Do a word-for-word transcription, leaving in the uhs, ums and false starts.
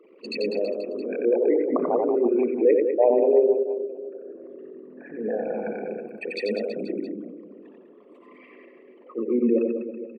cho trẻ em